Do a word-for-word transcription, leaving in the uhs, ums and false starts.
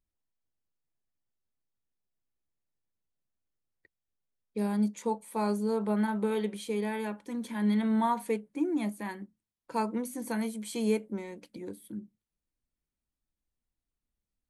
Yani çok fazla bana böyle bir şeyler yaptın, kendini mahvettin ya sen. Kalkmışsın, sana hiçbir şey yetmiyor, gidiyorsun.